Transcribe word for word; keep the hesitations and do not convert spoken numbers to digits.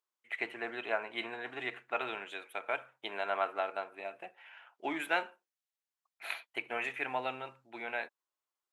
tüketilebilir yani yenilenebilir yakıtlara döneceğiz bu sefer. Yenilenemezlerden ziyade. O yüzden teknoloji firmalarının bu yöne